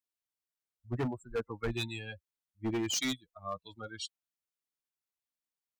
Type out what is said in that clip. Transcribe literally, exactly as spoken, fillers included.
bude musieť aj to vedenie vyriešiť a to sme riešili